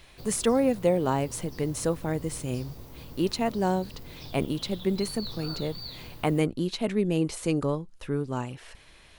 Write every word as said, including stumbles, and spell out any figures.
The story of their lives had been so far the same. Each had loved, and each had been disappointed, and then each had remained single through life.